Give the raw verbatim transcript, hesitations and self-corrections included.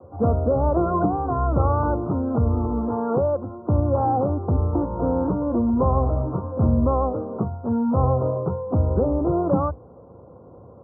You're better when I lost you. Now every day I hate you just a little more and more and more. Blame it on